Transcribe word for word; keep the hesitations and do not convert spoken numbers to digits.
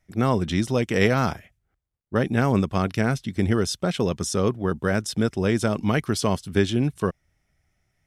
technologies like A I. Right now in the podcast, you can hear a special episode where Brad Smith lays out Microsoft's vision for